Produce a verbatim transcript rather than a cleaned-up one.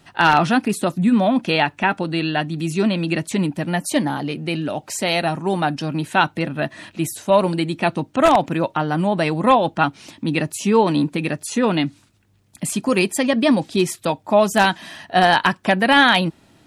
a Jean-Christophe Dumont, che è a capo della divisione migrazione internazionale dell'O C S E. Era a Roma giorni fa per l'Isforum dedicato proprio alla nuova Europa, migrazione, integrazione, sicurezza. Gli abbiamo chiesto cosa eh, accadrà in